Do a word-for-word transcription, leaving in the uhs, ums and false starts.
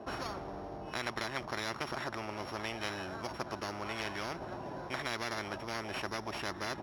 أنا إبراهيم قرياقس، أحد المنظمين للوقفة التضامنية اليوم. نحن عبارة عن مجموعة من الشباب والشابات